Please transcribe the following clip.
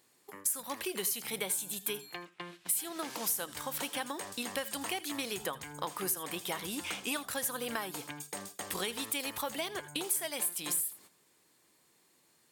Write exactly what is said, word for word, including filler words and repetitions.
sont remplis de sucre et d'acidité. Si on en consomme trop fréquemment, ils peuvent donc abîmer les dents, en causant des caries et en creusant l'émail. Pour éviter les problèmes, une seule astuce.